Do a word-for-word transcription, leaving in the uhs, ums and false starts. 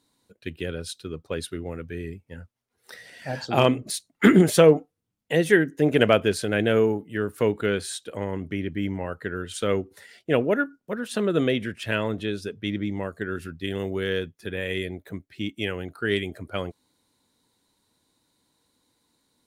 to get us to the place we want to be. Yeah. Absolutely. Um, so as you're thinking about this, and I know you're focused on B two B marketers, so, you know, what are, what are some of the major challenges that B two B marketers are dealing with today and compete, you know, in creating compelling